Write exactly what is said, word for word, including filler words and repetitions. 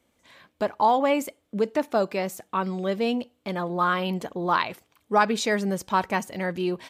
but always with the focus on living an aligned life. Robbie shares in this podcast interview